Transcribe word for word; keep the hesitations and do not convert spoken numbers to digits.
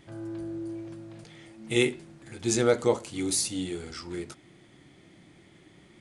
Et le deuxième accord qui est aussi joué